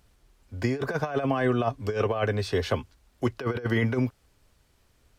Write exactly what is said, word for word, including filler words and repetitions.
ദീർഘകാലമായുള്ള വേർപാടിന് ശേഷം ഉറ്റവരെ വീണ്ടും